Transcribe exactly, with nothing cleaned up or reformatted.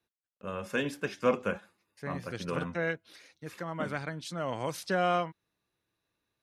sedemdesiate štvrté sedemdesiate štvrté Dneska máme aj zahraničného hostia.